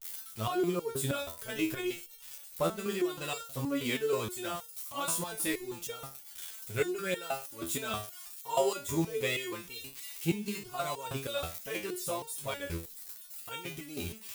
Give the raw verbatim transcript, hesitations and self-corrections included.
నాలుగులో వచ్చిన ఖరీ ఖరీ, పంతొమ్మిది వందల తొంభై ఏడులో వచ్చిన ఆస్మాన్ సే ఊంచా, రెండు వేల వచ్చిన ఆవో ఝూమే గయే వంటి హిందీ ధారావాహికల టైటిల్ సాంగ్స్ పాడారు. అన్నింటినీ